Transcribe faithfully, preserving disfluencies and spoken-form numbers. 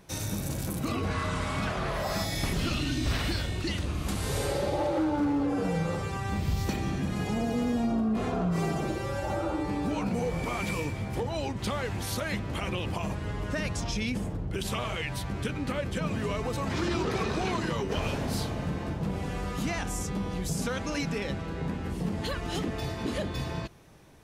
One more battle for old time's sake, Paddlepop. Thanks, Chief. Besides, didn't I tell you I was a real good warrior once? Yes, you certainly did.